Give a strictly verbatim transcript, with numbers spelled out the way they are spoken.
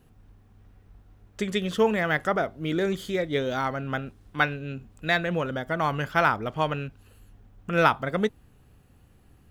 จริงๆช่วงเนี้ยแม็กก็แบบมีเรื่องเครียดเยอะอ่ะมันมันมันแน่นไปหมดเลยแม็กก็นอนไม่ค่อยหลับแล้วพอมันมันหลับมันก็ไม่